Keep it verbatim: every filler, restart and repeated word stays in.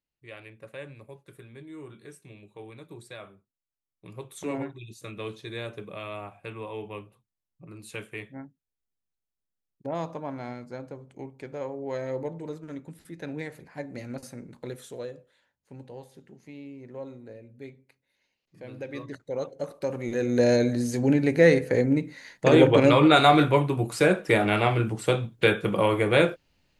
يعني انت فاهم، نحط في المنيو الاسم ومكوناته وسعره، ونحط صورة برضه مم. للسندوتش، دي هتبقى حلوة أوي برضه. ولا انت شايف ايه؟ مم. لا طبعا زي ما انت بتقول كده، وبرضه لازم أن يكون في تنويع في الحجم، يعني مثلا نخليه في صغير، في متوسط، وفي اللي هو ال- البيج. فاهم؟ ده بيدي بالظبط. اختيارات اكتر لل- للزبون اللي جاي، فاهمني؟ كده طيب برضه واحنا نقدر. قلنا هنعمل برضه بوكسات، يعني هنعمل بوكسات تبقى وجبات،